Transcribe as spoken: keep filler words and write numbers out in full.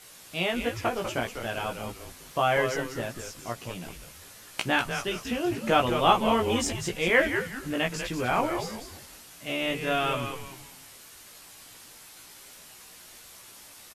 and the title track for that album, Fires of Death's Arcana. Now, stay tuned, got a lot more music to air in the next two hours, and um,